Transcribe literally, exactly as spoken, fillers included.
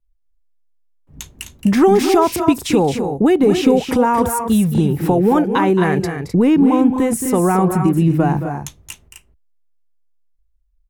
Drone shot picture wey dey show clouds evening for one island wey mountains surround the river.